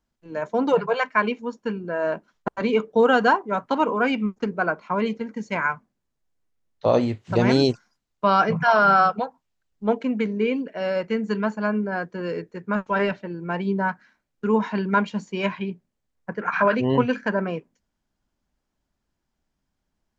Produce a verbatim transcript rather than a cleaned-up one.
الفندق اللي بقول لك عليه في وسط ال- طريق القرى ده يعتبر قريب من وسط البلد، حوالي تلت ساعة. طيب تمام. جميل. فانت ممكن ممكن بالليل آه، تنزل مثلا ت- تتمشى شوية في المارينا، تروح الممشى السياحي، هتبقى حواليك مم. كل الخدمات.